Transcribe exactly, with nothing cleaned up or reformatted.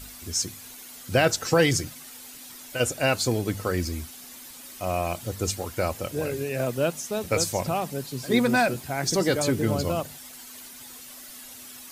You see, that's crazy. That's absolutely crazy uh, that this worked out that yeah, way. Yeah, that's that, that's, that's tough. It's just even that, you still get two goons on.